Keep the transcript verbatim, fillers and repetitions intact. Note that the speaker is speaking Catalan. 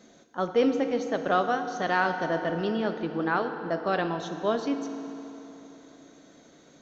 El temps d'aquesta prova serà el que determini el tribunal d'acord amb els supòsits